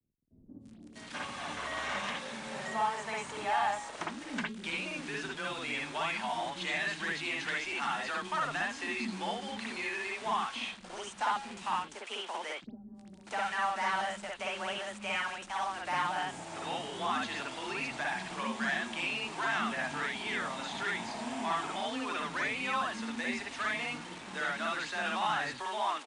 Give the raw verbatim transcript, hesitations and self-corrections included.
As long as they see us. Gaining visibility in Whitehall, Janice Ritchie and Tracy Highs are part of that city's mobile community watch. We stop and talk to people that don't know about us. If they wave us down, we tell them about us. The Mobile Watch is a police-backed program gaining ground after a year on the streets. Armed only with a radio and some basic training, they're another set of eyes for law enforcement.